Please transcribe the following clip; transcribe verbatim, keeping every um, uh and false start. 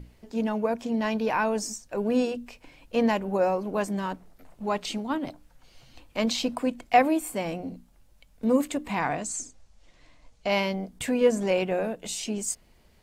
You know, working ninety hours a week in that world was not what she wanted. And she quit everything, moved to Paris, and two years later, she's